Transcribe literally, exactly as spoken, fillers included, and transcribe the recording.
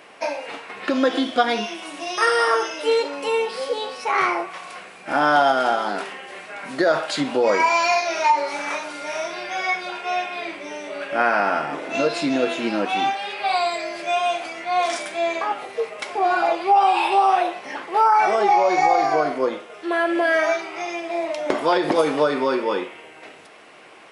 Comme Mathilde, pareil. Oh, dirty sale. Ah, dirty boy. Ah, naughty, naughty, naughty. Boy, boy, boy, boy, boy. Mama. Boy, boy, boy, boy, boy.